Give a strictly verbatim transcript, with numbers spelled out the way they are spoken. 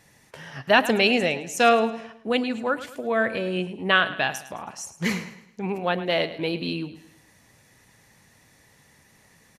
That's amazing. So when you've worked for a not best boss, one that maybe